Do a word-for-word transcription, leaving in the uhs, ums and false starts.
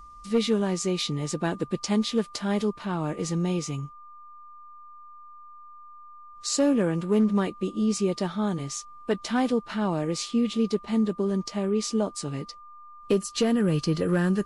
Visualization is about the potential of tidal power is amazing. Solar and wind might be easier to harness, but tidal power is hugely dependable and there is lots of it. It's generated around the